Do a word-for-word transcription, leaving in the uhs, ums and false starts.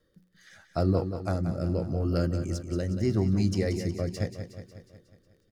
A lot, um, a lot more learning is blended or mediated by tech.